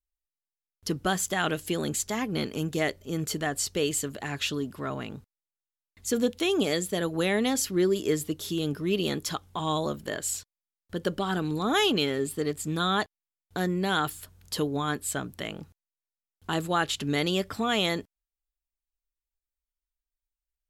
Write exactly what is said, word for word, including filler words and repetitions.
to bust out of feeling stagnant and get into that space of actually growing. So the thing is that awareness really is the key ingredient to all of this. But the bottom line is that it's not enough to want something. I've watched many a client